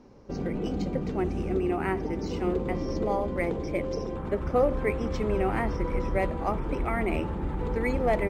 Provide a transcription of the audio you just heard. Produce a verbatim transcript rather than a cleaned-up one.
For each of the twenty amino acids shown as small red tips. The code for each amino acid is read off the R N A, three letters